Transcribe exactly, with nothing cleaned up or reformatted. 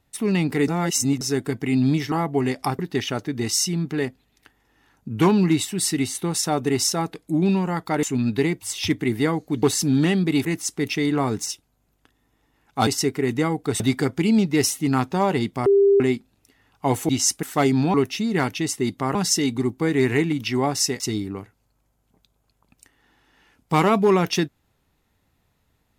ne încredință că prin mijloacele atâte și atât de simple, Domnul Iisus Hristos s-a adresat unora care sunt drepți și priveau cu dos membrii vreți pe ceilalți. Ai se credeau că, adică primii destinatarei parabolei, au fost despre faimolocirea acestei parasei grupări religioase seilor. Parabola ce